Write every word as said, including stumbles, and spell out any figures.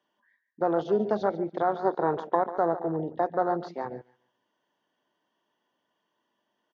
de les Juntes Arbitrals de Transport de la Comunitat Valenciana.